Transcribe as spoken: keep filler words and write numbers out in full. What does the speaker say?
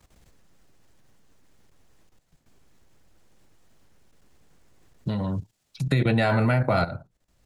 อืมสติปัญญามันมากกว่า